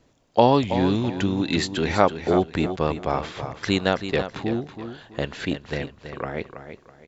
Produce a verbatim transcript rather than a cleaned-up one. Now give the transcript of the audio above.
All you do is to help old people bath, clean up their poo, and feed them, right?